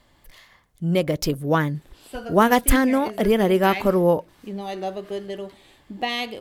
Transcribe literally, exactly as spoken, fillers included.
Negative one. So wagatano rĩera rĩgakorwo. You know, I love a good little bag